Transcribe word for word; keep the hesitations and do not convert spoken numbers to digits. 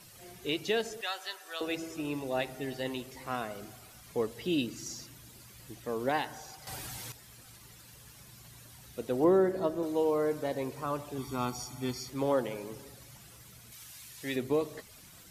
It just doesn't really seem like there's any time for peace and for rest. But the word of the Lord that encounters us this morning through the book